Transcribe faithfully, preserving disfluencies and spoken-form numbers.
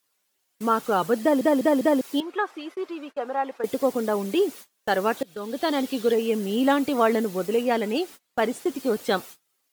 మాకు అబద్ధాలు ఇంట్లో సీసీటీవీ కెమెరాలు పెట్టుకోకుండా ఉండి తర్వాత దొంగతనానికి గురయ్యే మీలాంటి వాళ్లను వదిలేయాలనే పరిస్థితికి వచ్చాం.